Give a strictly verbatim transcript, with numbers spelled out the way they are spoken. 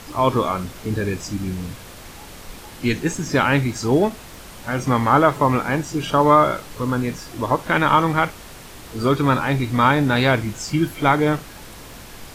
Auto an, hinter der Ziellinie. Jetzt ist es ja eigentlich so, als normaler Formel eins Zuschauer, wenn man jetzt überhaupt keine Ahnung hat, sollte man eigentlich meinen, naja, die Zielflagge